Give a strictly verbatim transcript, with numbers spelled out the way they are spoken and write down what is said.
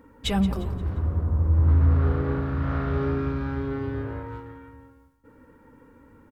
Jungle.